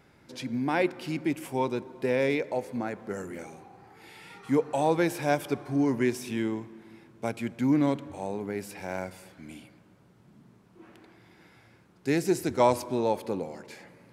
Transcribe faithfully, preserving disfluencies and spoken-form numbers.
She might keep it for the day of my burial. You always have the poor with you, but you do not always have me. This is the gospel of the Lord.